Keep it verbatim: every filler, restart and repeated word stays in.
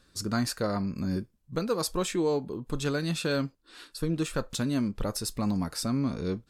z Gdańska. Będę was prosił o podzielenie się swoim doświadczeniem pracy z Planomaxem.